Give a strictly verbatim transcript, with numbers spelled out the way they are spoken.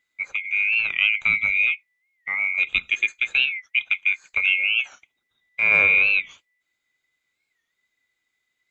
Hay gente que se expresa y hay gente que está ahí.